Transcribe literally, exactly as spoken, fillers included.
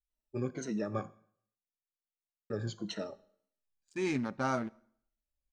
Uno que se llama, ¿lo has escuchado? Sí, notable.